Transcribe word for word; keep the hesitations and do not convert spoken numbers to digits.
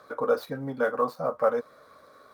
La curación milagrosa aparece